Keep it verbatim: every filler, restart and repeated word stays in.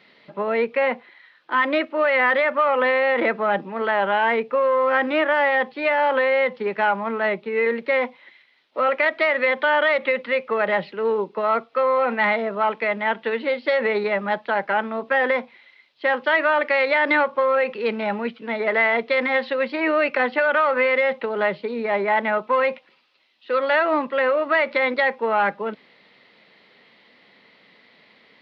Poike, ani poja repole, repot mulle raiku, ani rajat sijalle, sika mulle kylke. Olkaa terve, taretyt rikkuodas luukokko, mä hei valkeen järtuisi se veijemät kannu päälle. Sieltä sai valkeen jäne poik, inne muistina jälkeen, susi huika soro veres tule siia jäne poik. Sulle umple uvechen ja kuakun.